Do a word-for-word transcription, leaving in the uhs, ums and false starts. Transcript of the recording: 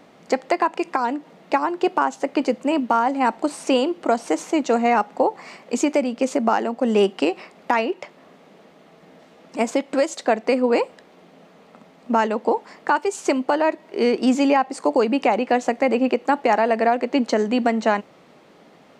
जब तक आपके कान कान के पास तक के जितने बाल हैं, आपको सेम प्रोसेस से जो है आपको इसी तरीके से बालों को लेके टाइट ऐसे ट्विस्ट करते हुए बालों को, काफ़ी सिंपल और इजीली आप इसको कोई भी कैरी कर सकते हैं। देखिए कितना प्यारा लग रहा है और कितनी जल्दी बन जाना।